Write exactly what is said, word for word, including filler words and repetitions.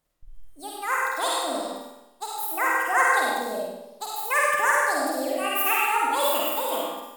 You're not getting it. It's not talking to you. It's not talking to you. That's not your business, is it?